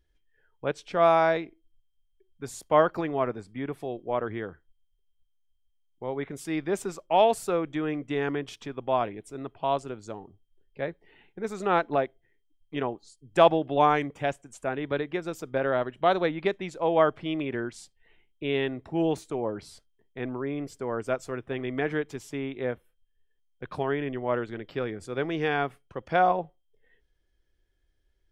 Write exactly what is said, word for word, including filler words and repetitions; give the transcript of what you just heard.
Let's try the sparkling water, this beautiful water here. Well, we can see this is also doing damage to the body. It's in the positive zone, okay? And this is not like, you know, double-blind tested study, but it gives us a better average. By the way, you get these O R P meters in pool stores and marine stores, that sort of thing. They measure it to see if the chlorine in your water is going to kill you. So then we have Propel.